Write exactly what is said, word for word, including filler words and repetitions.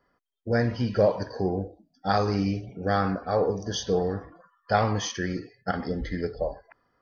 When he got the call, Ali ran out of the store, down the street, and into the car.